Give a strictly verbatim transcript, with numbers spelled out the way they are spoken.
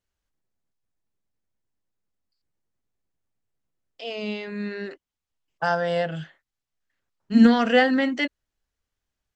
Em, a ver, no, realmente